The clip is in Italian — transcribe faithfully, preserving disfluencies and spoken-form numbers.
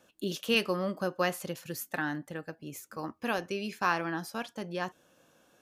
Il che comunque può essere frustrante, lo capisco, però devi fare una sorta di